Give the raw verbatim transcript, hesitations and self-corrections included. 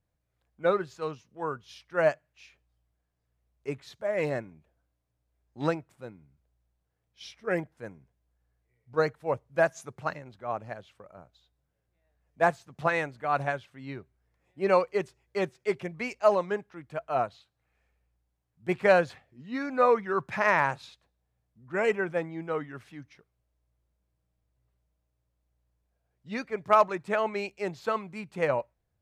Notice those words: stretch, expand, lengthen, strengthen, break forth. That's the plans God has for us. That's the plans God has for you. You know, it's it's it can be elementary to us because you know your past greater than you know your future. You can probably tell me in some detail